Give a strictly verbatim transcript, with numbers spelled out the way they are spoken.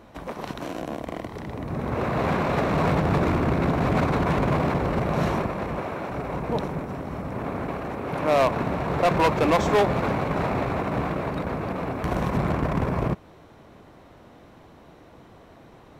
Oh, that blocked the nostril.